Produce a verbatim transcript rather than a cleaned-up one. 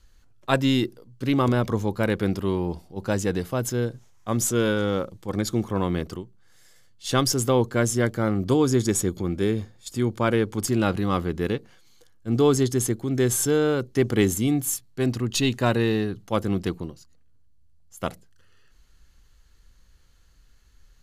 Adi, prima mea provocare pentru ocazia de față, am să pornesc un cronometru și am să-ți dau ocazia ca în douăzeci de secunde, știu, pare puțin la prima vedere, în douăzeci de secunde să te prezinți pentru cei care poate nu te cunosc. Start!